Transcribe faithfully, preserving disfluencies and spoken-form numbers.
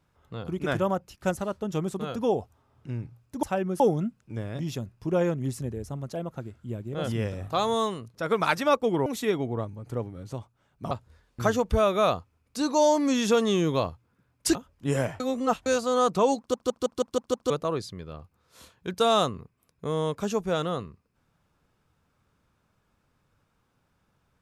네. 그렇게 네. 드라마틱한 살았던 점에서도 네. 뜨고 음. 뜨고 삶을 써온 네. 뮤지션 브라이언 윌슨에 대해서 한번 짤막하게 이야기해봤습니다. 네. 예. 다음은 자 그럼 마지막 곡으로 홍 씨의 곡으로 한번 들어보면서 막 아, 음. 카시오페아가 뜨거운 뮤지션인 이유가 특 아? 예. 외국에서나 더욱 또또또또또또가 따로 있습니다. 일단 어, 카시오페아는